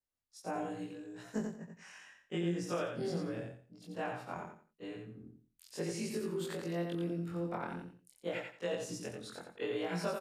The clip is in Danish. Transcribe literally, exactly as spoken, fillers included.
starter hele, hele historien, mm. som er ligesom derfra. Øhm, så det sidste, du husker, det er, at du er inde på baren? Ja, det er det sidste, jeg husker. Jeg har så